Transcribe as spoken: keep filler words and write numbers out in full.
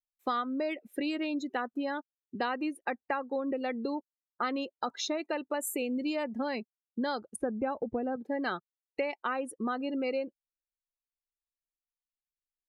farm made free range तांतयां, दादीज अट्टा गोंड लड्डू आनी अक्षयकल्प सेंद्रीय धंय नग सद्या उपलब्ध ना, ते आयज मागीर मेरेन